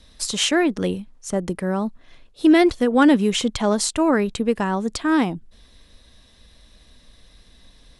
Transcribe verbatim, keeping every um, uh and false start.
"Most assuredly," said the girl. "He meant that one of you should tell a story to beguile the time."